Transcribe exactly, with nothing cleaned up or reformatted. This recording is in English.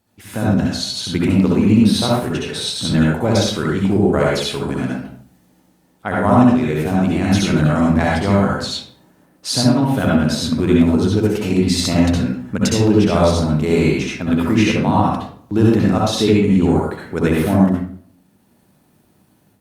Feminists became the leading suffragists in their quest for equal rights for women. Ironically, they found the answer in their own backyards. Seminal feminists, including Elizabeth Cady Stanton, Matilda Joslyn Gage, and Lucretia Mott, lived in upstate New York, where they formed